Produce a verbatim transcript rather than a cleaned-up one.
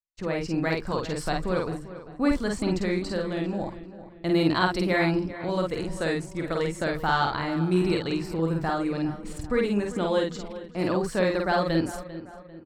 perpetuating rape culture, so I thought it was worth listening to to learn more. And then after hearing all of the episodes you've released so far, I immediately saw the value in spreading this knowledge and also the relevance